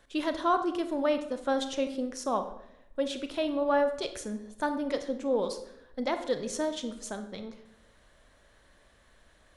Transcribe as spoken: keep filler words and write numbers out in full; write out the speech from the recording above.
She had hardly given way to the first choking sob, when she became aware of Dixon standing at her drawers and evidently searching for something.